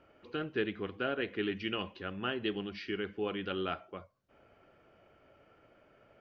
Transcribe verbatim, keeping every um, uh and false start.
Importante ricordare che le ginocchia mai devono uscire fuori dall'acqua.